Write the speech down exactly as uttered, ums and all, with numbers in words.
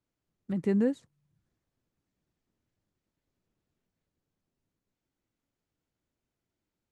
¿Me entiendes?